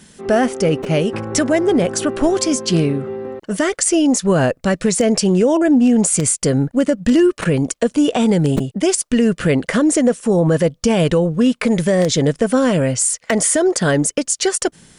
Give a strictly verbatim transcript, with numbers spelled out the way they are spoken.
birthday cake to when the next report is due. Vaccines work by presenting your immune system with a blueprint of the enemy. This blueprint comes in the form of a dead or weakened version of the virus, and sometimes it's just a